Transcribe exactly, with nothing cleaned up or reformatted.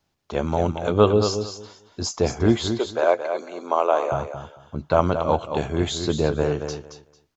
Der Mount Everest ist der höchste Berg im Himalaya und damit auch der höchste der Welt.